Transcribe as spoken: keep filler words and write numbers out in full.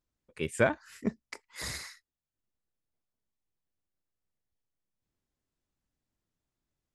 Quizá.